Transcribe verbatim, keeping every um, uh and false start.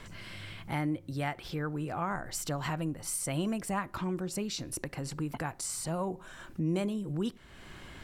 And yet here we are still having the same exact conversations because we've got so many weak